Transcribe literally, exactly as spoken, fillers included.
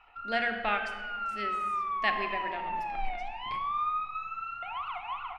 letterboxes that we've ever done on this podcast.